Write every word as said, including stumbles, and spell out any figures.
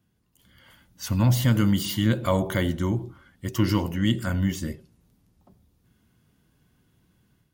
Son ancien domicile à Hokkaidō est aujourd'hui un musée.